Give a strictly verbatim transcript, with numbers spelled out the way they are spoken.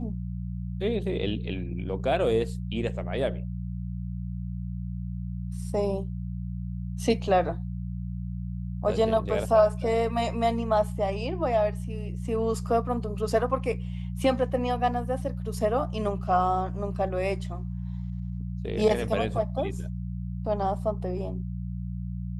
Sí, sí, el, el- lo caro es ir hasta Miami. Sí, sí, claro. O sea, Oye, lle- no, pues llegar hasta sabes Miami. que me, me animaste a ir. Voy a ver si, si busco de pronto un crucero porque siempre he tenido ganas de hacer crucero y nunca, nunca lo he hecho. Sí, Y es una ese que me experiencia muy cuentas linda. suena bastante bien.